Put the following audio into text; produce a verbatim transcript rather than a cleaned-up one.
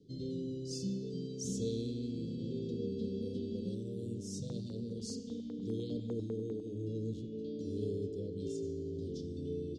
Lembranças de amor e de amizade.